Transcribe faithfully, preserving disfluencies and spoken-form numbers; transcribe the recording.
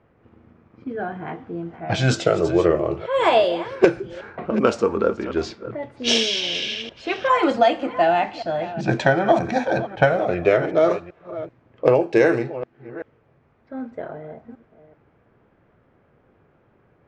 She's all happy and proud. I should just turn the water on. Hey! I messed up with that, but you just... That's mean. She probably would like it, though, actually. You said turn it on. Go ahead. Turn it on. You dare me? No. Oh, don't dare me. Don't do it.